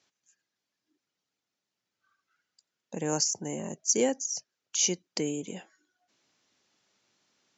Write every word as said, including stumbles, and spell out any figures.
Крестный отец четыре.